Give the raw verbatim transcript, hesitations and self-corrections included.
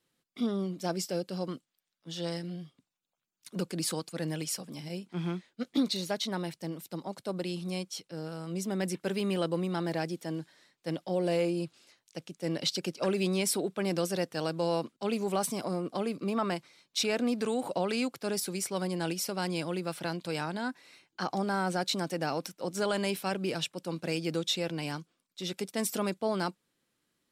závisí to aj od toho, že dokedy sú otvorené lisovne, hej. Uh-huh. Čiže začíname v, ten, v tom októbri hneď. Uh, my sme medzi prvými, lebo my máme radi ten, ten olej, taký ten, ešte keď olivy nie sú úplne dozreté, lebo olivu vlastne, oliv, my máme čierny druh olív, ktoré sú vyslovene na lisovanie Oliva frantoiana a ona začína teda od, od zelenej farby až potom prejde do čiernej. Čiže keď ten strom je pol na